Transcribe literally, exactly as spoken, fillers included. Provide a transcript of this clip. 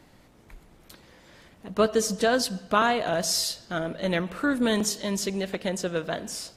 But this does buy us um, an improvement in significance of events.